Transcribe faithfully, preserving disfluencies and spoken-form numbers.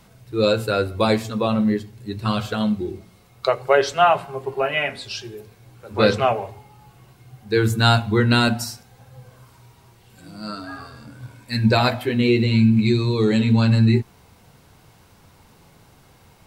to us as Vaishnavanam Yathashambhu. Как Вайшнав мы поклоняемся Шиве, как Вайшнаву. There's not, we're not uh, indoctrinating you or anyone in the